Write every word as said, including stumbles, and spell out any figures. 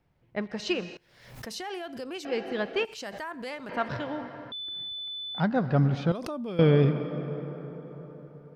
הם קשים. קשה להיות גמיש ויצירתי כשאתה במצב חירום. אגב, גם לשאלות הרבה...